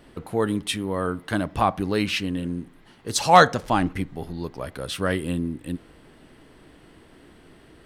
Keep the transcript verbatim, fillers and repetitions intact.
according to our kind of population, and it's hard to find people who look like us, right? And, and